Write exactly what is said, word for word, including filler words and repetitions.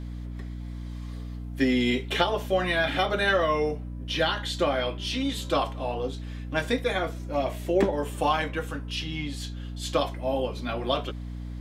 the California Habanero Jack style cheese stuffed olives, and I think they have uh, four or five different cheese stuffed olives, and I would love to